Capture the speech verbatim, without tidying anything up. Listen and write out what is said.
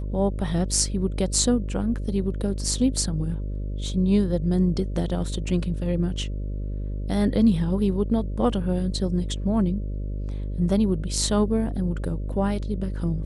Or perhaps he would get so drunk that he would go to sleep somewhere. She knew that men did that after drinking very much. And anyhow, he would not bother her until next morning, and then he would be sober and would go quietly back home.